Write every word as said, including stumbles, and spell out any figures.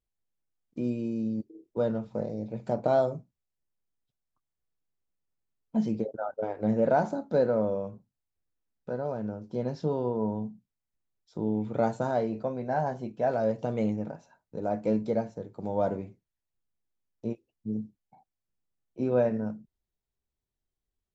y bueno, fue rescatado. Así que no, no, es no es de raza, pero, pero bueno, tiene su, sus razas ahí combinadas, así que a la vez también es de raza, de la que él quiera hacer como Barbie. Y, y, y bueno,